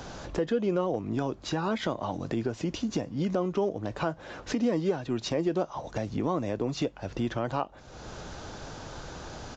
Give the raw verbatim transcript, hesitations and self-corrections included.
在这里呢，我们要加上啊我的一个 C T 减一当中，我们来看 C T 减一啊，就是前一阶段啊我该遗忘哪些东西 ，F T 乘上它。